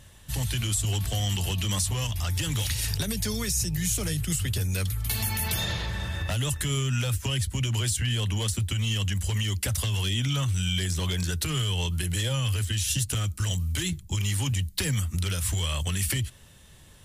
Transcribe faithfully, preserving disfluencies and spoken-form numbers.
Tenter de se reprendre demain soir à Guingamp. La météo, et c'est du soleil tout ce week-end. Alors que la Foire Expo de Bressuire doit se tenir du premier au quatre avril, les organisateurs B B A réfléchissent à un plan B au niveau du thème de la foire. En effet,